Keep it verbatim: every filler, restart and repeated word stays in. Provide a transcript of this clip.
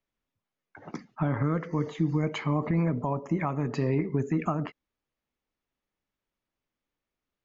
I heard what you were talking about the other day with the alchemy.